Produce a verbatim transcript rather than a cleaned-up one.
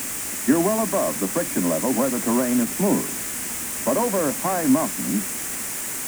You're well above the friction level where the terrain is smooth. But over high mountains,